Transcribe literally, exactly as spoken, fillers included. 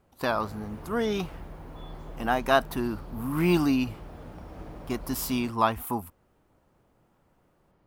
two thousand three, and I got to really get to see life of